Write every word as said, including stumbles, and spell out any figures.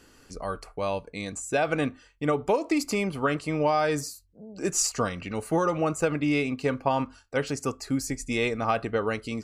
Are twelve and seven, and you know, both these teams ranking wise, it's strange. You know, Fordham one seventy-eight and KenPom, they're actually still two sixty-eight in the hot tip bet rankings.